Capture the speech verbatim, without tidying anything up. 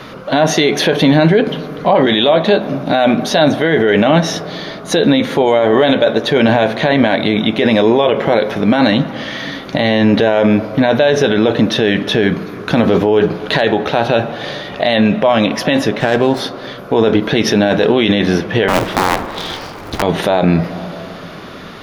R C X fifteen hundred, I really liked it. Um, sounds very, very nice. Certainly for uh, around about the two and a half K mark, you, you're getting a lot of product for the money. And um, you know, those that are looking to, to kind of avoid cable clutter and buying expensive cables, well, they'll be pleased to know that all you need is a pair of, of um,